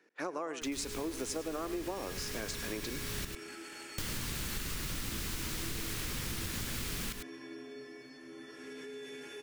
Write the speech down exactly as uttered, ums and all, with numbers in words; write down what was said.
How large do you suppose the Southern Army was? Asked Pennington.